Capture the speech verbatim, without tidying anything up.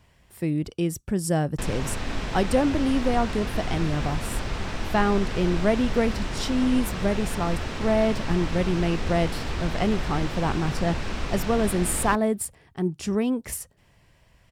food is preservatives. I don't believe they are good for any of us. Found in ready grated cheese, ready sliced bread, and ready-made bread of any kind for that matter, as well as in salads and drinks.